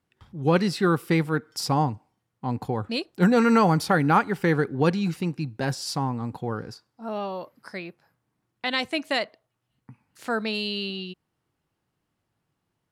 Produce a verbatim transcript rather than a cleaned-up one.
What is your favorite song on Core? Me? Or no, no, no. I'm sorry. Not your favorite. What do you think the best song on Core is? Oh, Creep. And I think that for me,